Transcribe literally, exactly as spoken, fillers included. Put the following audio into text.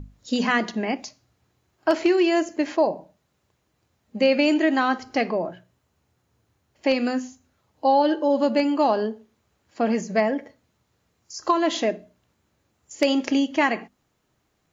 he had met a few years before Devendranath Tagore, famous all over Bengal for his wealth, scholarship, saintly character.